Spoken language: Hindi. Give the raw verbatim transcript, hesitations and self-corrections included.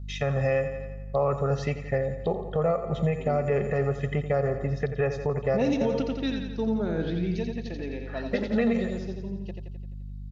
क्रिश्चियन है और थोड़ा सिख है, तो थोड़ा उसमें क्या डाइवर्सिटी क्या रहती है, जैसे ड्रेस कोड क्या? नहीं नहीं वो तो, तो फिर तुम रिलीजन पे चले गए। नहीं नहीं